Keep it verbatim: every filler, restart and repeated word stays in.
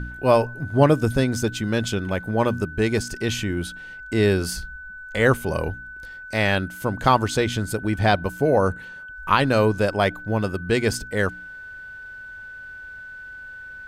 Well, one of the things that you mentioned, like one of the biggest issues is airflow. And from conversations that we've had before, I know that like one of the biggest air